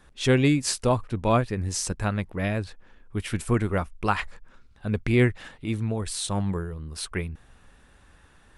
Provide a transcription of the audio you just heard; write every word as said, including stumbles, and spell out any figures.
Shirley stalked about in his satanic red, which would photograph black and appear even more sombre on the screen.